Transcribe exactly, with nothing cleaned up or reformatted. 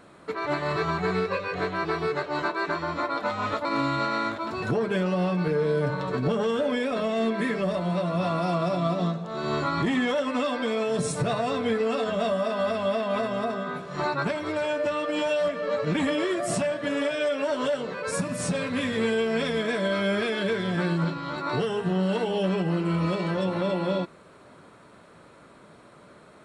Vodila me moja mila i ona me ostavila, ne gledam joj lice bijelo, srce nije oboljelo.